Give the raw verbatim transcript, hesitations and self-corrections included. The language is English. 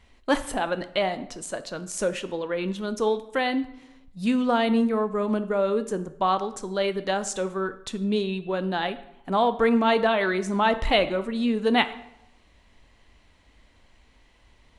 Let's have an end to such unsociable arrangements, old friend. You lining your Roman roads and the bottle to lay the dust over to me one night, and I'll bring my diaries and my peg over to you the next.